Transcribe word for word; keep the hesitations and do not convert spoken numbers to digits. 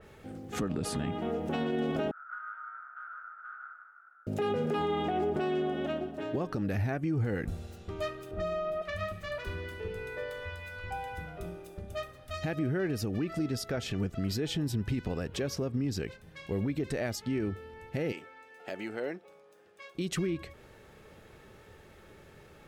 for listening. Welcome to Have You Heard? Have You Heard is a weekly discussion with musicians and people that just love music, where we get to ask you, hey, have you heard? Each week,